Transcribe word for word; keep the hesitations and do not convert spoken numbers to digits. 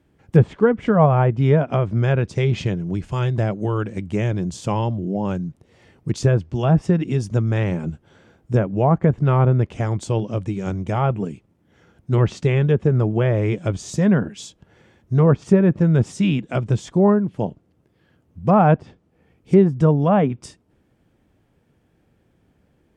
The scriptural idea of meditation, we find that word again in Psalm one, which says, "Blessed is the man that walketh not in the counsel of the ungodly, nor standeth in the way of sinners, nor sitteth in the seat of the scornful. But his delight